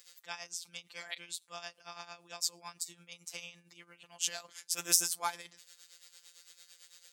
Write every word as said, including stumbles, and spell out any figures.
guys, main characters, but uh, we also want to maintain the original show. So this is why they did